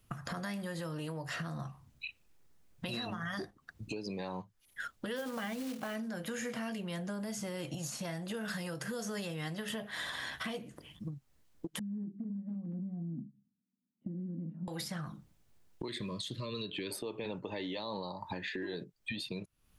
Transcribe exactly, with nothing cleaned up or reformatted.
啊，《唐探一九九零》我看了，没看完。嗯、你觉得怎么样？我觉得蛮一般的，就是它里面的那些以前就是很有特色的演员，就是还就是变得让我有点觉得有点抽象。为什么？是他们的角色变得不太一样了，还是剧情